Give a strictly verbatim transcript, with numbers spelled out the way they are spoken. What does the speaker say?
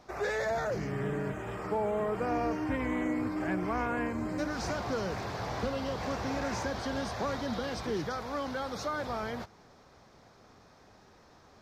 Here for the pink and line. Intercepted. Filling up with the interception is Oregon Bastard. He's got room down the sideline.